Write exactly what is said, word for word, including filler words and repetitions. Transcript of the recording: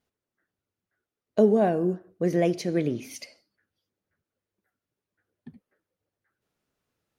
Owoh was later released.